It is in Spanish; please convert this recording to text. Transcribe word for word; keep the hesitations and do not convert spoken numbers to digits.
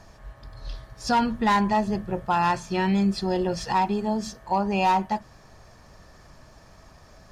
Son plantas de propagación en suelos áridos o de alta